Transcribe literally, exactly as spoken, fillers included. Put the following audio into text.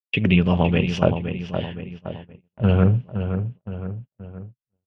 tigrinho normalmente, sabe? Aham, aham, aham, aham.